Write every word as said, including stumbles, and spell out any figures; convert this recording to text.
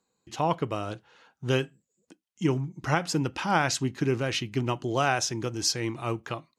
talk about that, you know, perhaps in the past we could have actually given up less and got the same outcome.